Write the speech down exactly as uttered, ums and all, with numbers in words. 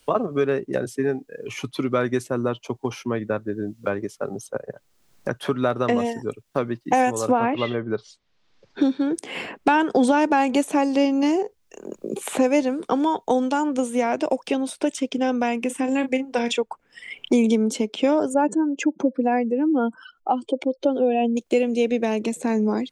Var mı böyle yani senin e, şu tür belgeseller çok hoşuma gider dediğin bir belgesel mesela yani? Ya türlerden Ee, bahsediyorum. Tabii ki isim evet olarak var. hatırlamayabiliriz. Hı hı. Ben uzay belgesellerini severim ama ondan da ziyade okyanusta çekilen belgeseller benim daha çok ilgimi çekiyor. Zaten çok popülerdir ama Ahtapot'tan Öğrendiklerim diye bir belgesel var.